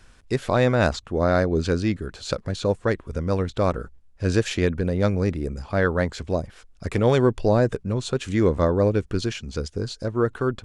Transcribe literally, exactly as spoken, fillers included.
If I am asked why I was as eager to set myself right with a miller's daughter, as if she had been a young lady in the higher ranks of life, I can only reply that no such view of our relative positions as this ever occurred to me.